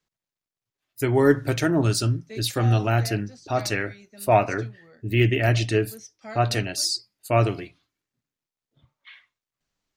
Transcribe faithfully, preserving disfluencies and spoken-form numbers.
The word paternalism is from the Latin "pater", father, via the adjective "paternus", fatherly.